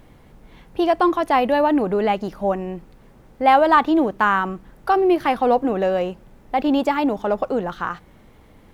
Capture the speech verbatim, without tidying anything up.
พี่ก็ต้องเข้าใจด้วยว่าหนูดูแลกี่คนแล้วเวลาที่หนูตามก็ไม่มีใครเคารพหนูเลยและทีนี้จะให้หนูเคารพคนอื่นเหรอคะ